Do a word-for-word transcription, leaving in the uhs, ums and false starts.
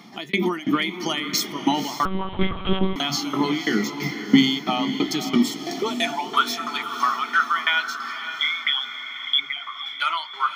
I think we're in a great place for mobile hardware for the last several years. We uh, looked at some good enrollment, certainly for our undergrads.